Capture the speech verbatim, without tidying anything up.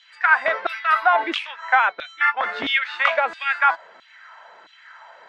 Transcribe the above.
Carretando as naves sucadas, onde eu chego as vagabundas.